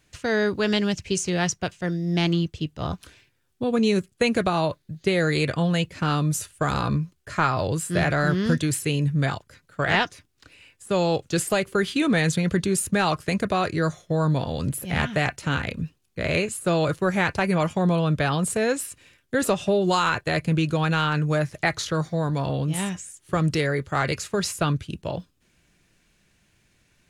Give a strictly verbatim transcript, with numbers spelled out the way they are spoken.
for women with P C O S, but for many people. Well, when you think about dairy, it only comes from cows that mm-hmm. are producing milk, correct? Yep. So just like for humans, when you produce milk, think about your hormones yeah. at that time. Okay, so if we're ha- talking about hormonal imbalances, there's a whole lot that can be going on with extra hormones yes. from dairy products for some people.